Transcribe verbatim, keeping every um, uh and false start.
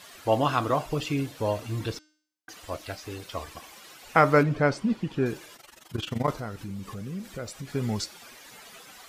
با ما همراه باشید با این قسمت پادکست چهارراه. اولین تصنیفی که به شما تقدیم می‌کنیم تصنیف مست